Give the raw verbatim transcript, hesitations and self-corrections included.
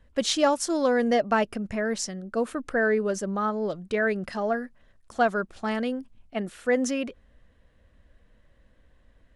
But she also learned that by comparison, Gopher Prairie was a model of daring color, clever planning, and frenzied